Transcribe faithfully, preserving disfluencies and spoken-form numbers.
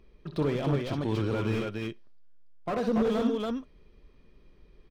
துறை அமைச்சு கூறுகிறது. படகு மூலம்